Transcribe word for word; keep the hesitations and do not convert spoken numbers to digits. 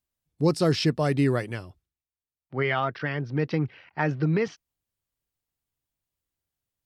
What's our ship I D right now? We are transmitting as the Miss...